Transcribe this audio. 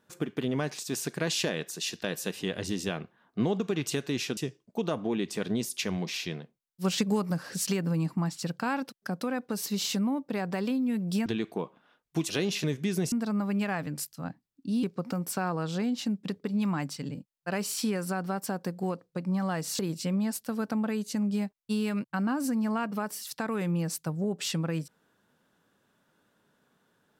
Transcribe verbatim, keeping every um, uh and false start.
в предпринимательстве сокращается, считает София Азизян, но до паритета еще куда более тернист, чем мужчины. В ежегодных исследованиях MasterCard, которое посвящено преодолению ген... далеко. Путь женщины в бизнесе гендерного неравенства и потенциала женщин-предпринимателей. Россия за двадцатый год поднялась с третье место в этом рейтинге, и она заняла двадцать второе место в общем рейтинге.